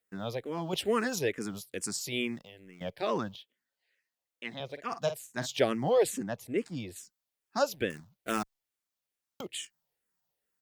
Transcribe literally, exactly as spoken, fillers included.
And I was like, well, which one is it? Because it was it's a scene in the uh, college. And I was like, oh, that's that's John Morrison. That's Nikki's husband. Uh, coach.